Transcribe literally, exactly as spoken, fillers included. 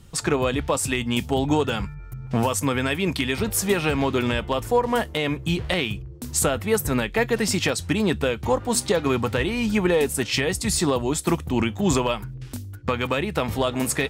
скрывали последние полгода. В основе новинки лежит свежая модульная платформа эм и эй. Соответственно, как это сейчас принято, корпус с тяговой батареей является частью силовой структуры кузова. По габаритам флагманская